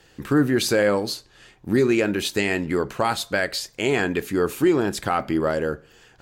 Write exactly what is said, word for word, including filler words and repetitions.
Improve your sales, really understand your prospects, and if you're a freelance copywriter,